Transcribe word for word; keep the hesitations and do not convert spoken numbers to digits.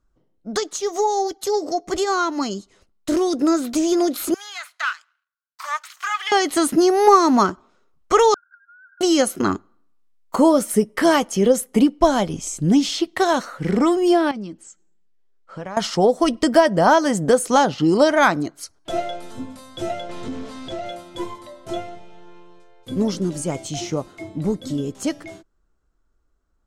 Да чего утюг упрямый? Трудно сдвинуть с места. Как справляется с ним мама? Просто известно. Косы Кати растрепались, на щеках румянец. Хорошо хоть догадалась, да сложила ранец. Нужно взять еще букетик,